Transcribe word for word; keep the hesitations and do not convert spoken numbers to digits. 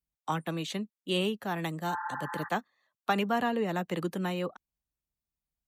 automation, AI కారణంగా అభద్రత, పనిభారాలు ఎలా పెరుగుతున్నాయో